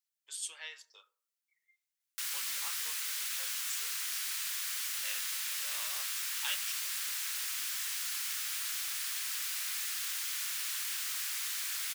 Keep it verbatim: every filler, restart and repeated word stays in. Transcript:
Bis zur Hälfte. Und die Antwortmöglichkeiten sind entweder eine Stunde,